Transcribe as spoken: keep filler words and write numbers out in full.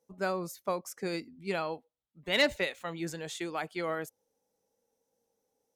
those folks could, you know, benefit from using a shoe like yours.